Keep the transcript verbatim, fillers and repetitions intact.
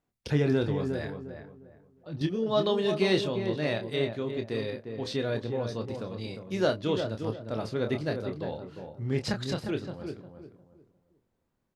対やりたいと思いますね。自分はノミニケーションのね、影響を受けて教えられてものを育ってきたのに、いざ上司になったらそれができないとなると、めちゃくちゃストレスだと思いますよ。